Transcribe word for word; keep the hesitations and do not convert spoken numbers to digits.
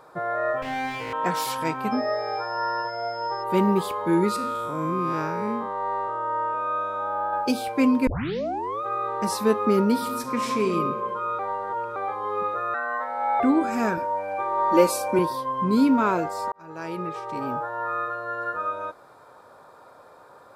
erschrecken, wenn mich böse Träume jagen? Ich bin gewiss, es wird mir nichts geschehen. Du, Herr, lässt mich niemals alleine stehen.